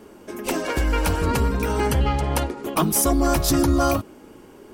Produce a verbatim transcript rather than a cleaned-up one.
I'm so much in love.